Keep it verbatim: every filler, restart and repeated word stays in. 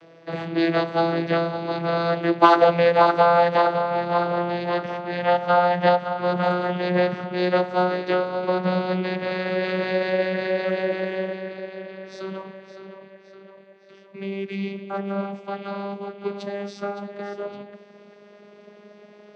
मेरा राजा बाला मेरा राजा मेरा राजा मेरा राजा सुनो मेरी अना फना कुछ ऐसा करो